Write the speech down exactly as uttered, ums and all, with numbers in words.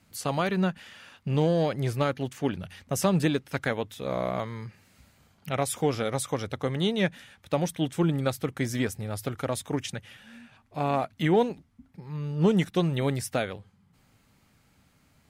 Самарина, но не знают Лутфуллина. На самом деле это такая вот э, расхожее, расхожее такое мнение, потому что Лутфуллин не настолько известный, не настолько раскрученный. Э, и он, ну, никто на него не ставил.